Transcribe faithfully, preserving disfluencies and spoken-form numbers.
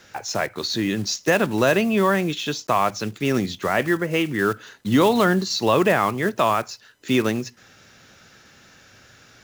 cycle. So you, instead of letting your anxious thoughts and feelings drive your behavior, you'll learn to slow down your thoughts, feelings,